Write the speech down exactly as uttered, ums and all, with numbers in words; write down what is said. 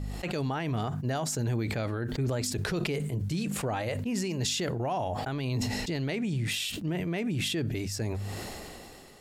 Like Omaima, Nelson, who we covered, who likes to cook it and deep fry it, he's eating the shit raw. I mean, Jen, maybe you sh- maybe you should be single.